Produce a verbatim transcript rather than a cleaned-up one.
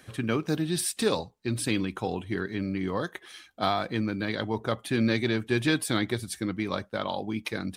To note that it is still insanely cold here in New York. Uh, in the neg- I woke up to negative digits, and I guess it's going to be like that all weekend.